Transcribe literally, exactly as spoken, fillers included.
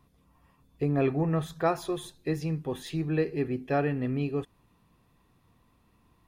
En algunos casos es imposible evitar enemigos.